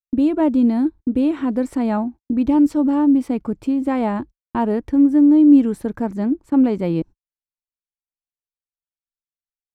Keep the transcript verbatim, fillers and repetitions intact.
बेबादिनो बे हादोरसायाव बिधान सभा बिसायख'थि जाया आरो थोंजोङै मिरु सोरखारजों सामलायजायो।